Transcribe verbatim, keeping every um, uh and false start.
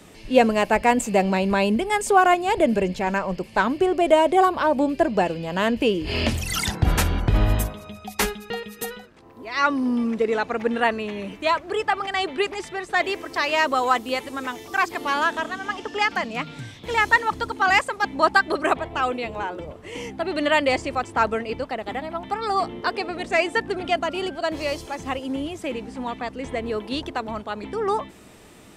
Ia mengatakan sedang main-main dengan suaranya dan berencana untuk tampil beda dalam album terbarunya nanti. Yam, jadi lapar beneran nih. Tiap berita mengenai Britney Spears tadi percaya bahwa dia tuh memang keras kepala karena memang itu kelihatan ya. Kelihatan waktu kepalanya sempat botak beberapa tahun yang lalu. Tapi beneran deh, sifat stubborn itu kadang-kadang emang perlu. Oke pemirsa Insight, demikian tadi liputan V O S Plus hari ini. Saya Debbie Sumol Petlis dan Yogi, kita mohon pamit dulu.